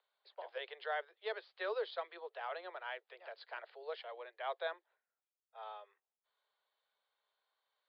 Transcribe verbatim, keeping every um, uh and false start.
If they can drive, the, yeah, but still, there's some people doubting him, and I think yeah. that's kind of foolish. I wouldn't doubt them. Um,